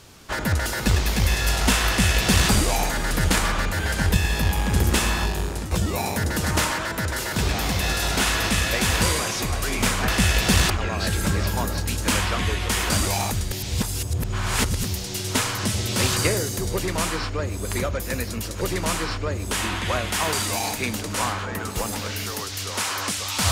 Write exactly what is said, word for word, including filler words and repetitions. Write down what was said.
Put him on display with the other denizens, put him on display with the wild outlaws came to marvel.